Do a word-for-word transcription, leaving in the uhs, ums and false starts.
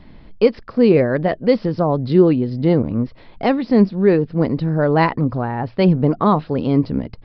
It's clear that this is all Julia's doings. Ever since Ruth went into her Latin class, they have been awfully intimate.